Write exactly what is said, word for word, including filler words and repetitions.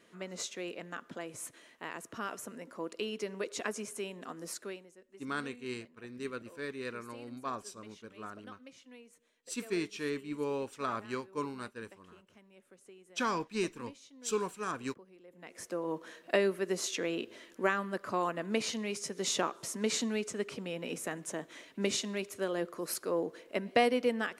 Settimane che prendeva di ferie erano un balsamo per l'anima. Si fece vivo Flavio con una telefonata. Ciao Pietro, sono Flavio. Over the street, round the corner, missionaries to the shops, missionary to the community centre, missionary to the local school, embedded in that